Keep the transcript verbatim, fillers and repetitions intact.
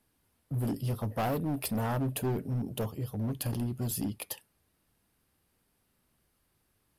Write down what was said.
Will ihre beiden Knaben töten, doch ihre Mutterliebe siegt.